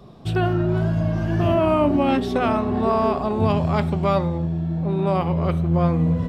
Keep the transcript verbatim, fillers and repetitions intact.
ما شاء الله. الله أكبر الله أكبر.